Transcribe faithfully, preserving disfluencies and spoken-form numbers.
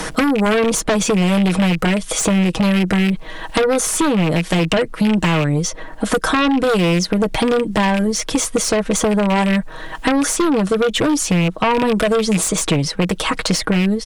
O warm, spicy land of my birth, sang the canary bird, I will sing of thy dark green bowers, of the calm bays where the pendant boughs kiss the surface of the water. I will sing of the rejoicing of all my brothers and sisters where the cactus grows.